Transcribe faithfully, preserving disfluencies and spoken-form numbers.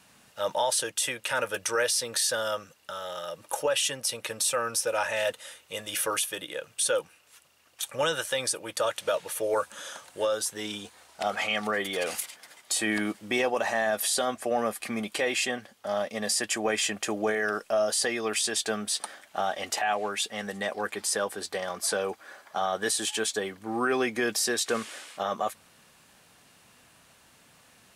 Um, also, too, kind of addressing some um, questions and concerns that I had in the first video. So, one of the things that we talked about before was the um, ham radio. To be able to have some form of communication uh, in a situation to where uh, cellular systems uh, and towers and the network itself is down. So uh, this is just a really good system. Um, I've